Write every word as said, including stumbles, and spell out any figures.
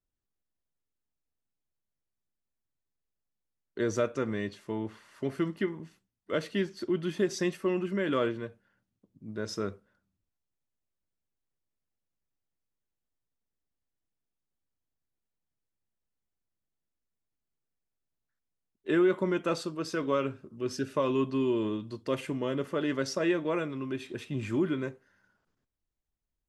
Exatamente. Foi, foi um filme que acho que o dos recentes foi um dos melhores, né? Dessa. Eu ia comentar sobre você agora. Você falou do, do Tocha Humana. Eu falei, vai sair agora, né, no mês, acho que em julho, né?